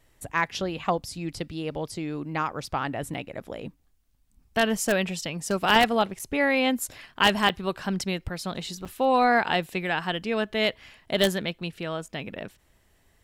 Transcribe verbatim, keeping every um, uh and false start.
actually helps you to be able to not respond as negatively. That is so interesting. So if I have a lot of experience, I've had people come to me with personal issues before, I've figured out how to deal with it, it doesn't make me feel as negative.